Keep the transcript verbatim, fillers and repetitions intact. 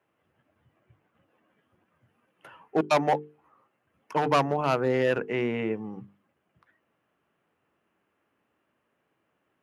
O vamos o vamos a ver, em